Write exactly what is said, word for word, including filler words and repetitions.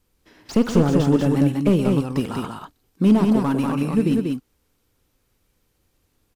Seksuaalisuudelleni ei ollut tilaa. Minäkuvani oli hyvin